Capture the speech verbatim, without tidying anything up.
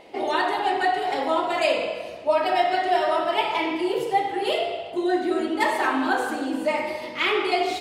Water vapor to evaporate. Water vapor to evaporate and keeps the tree cool during the summer season. And they'll